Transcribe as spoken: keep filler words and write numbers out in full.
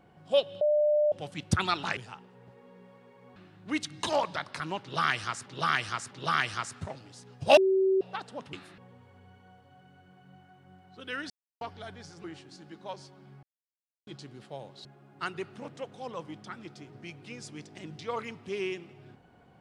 Hope of eternal life, which God that cannot lie has lie has lie has promised. Hope. That's what we. So there is talk like this is what you should see, because eternity before us, and the protocol of eternity begins with enduring pain